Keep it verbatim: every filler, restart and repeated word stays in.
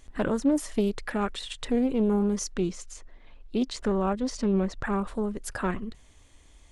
At Ozma's feet crouched two enormous beasts, each the largest and most powerful of its kind.